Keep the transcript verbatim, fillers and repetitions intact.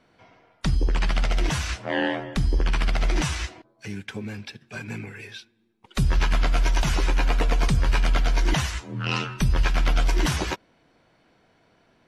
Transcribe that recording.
Are you tormented by memories?